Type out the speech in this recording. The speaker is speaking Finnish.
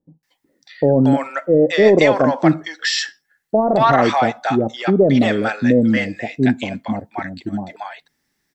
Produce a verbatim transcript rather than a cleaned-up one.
on, on Euroopan, Euroopan yksi parhaita ja pidemmälle menneitä impact-markkinointimaita.